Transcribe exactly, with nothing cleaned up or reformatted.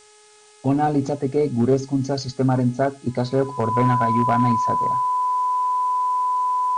Ona litzateke gure hezkuntza sistemarentzat ikasleok ordenagailu bana izatea.